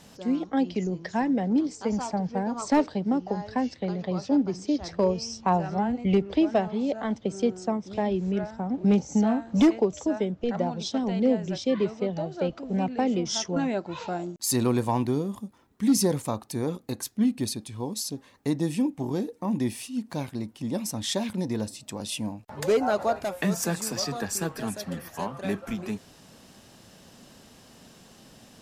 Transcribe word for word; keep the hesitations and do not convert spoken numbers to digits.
Puis un kilogramme à mille cinq cents vingt, sans vraiment comprendre les raisons de cette hausse. Avant, le prix variait entre sept cents francs et mille francs. Maintenant, dès qu'on trouve un peu d'argent, on est obligé de faire avec. On n'a pas le choix. Selon les vendeurs, plusieurs facteurs expliquent cette hausse et devient pour eux un défi car les clients s'acharnent de la situation. Un sac s'achète à cent trente mille francs, le prix d'un